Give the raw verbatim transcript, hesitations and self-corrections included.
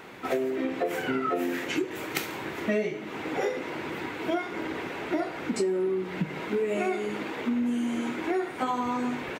Hey. Do, re, mi, fa.